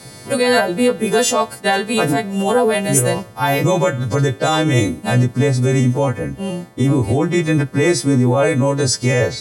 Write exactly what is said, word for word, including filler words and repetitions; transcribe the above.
together, that'll be a bigger shock. There'll be, in fact, more awareness you know, then. I know, but for the timing mm. and the place, very important. Mm. If you okay. hold it in the place where you are not scared.